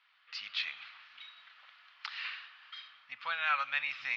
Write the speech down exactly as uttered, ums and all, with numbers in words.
teaching. He pointed out many things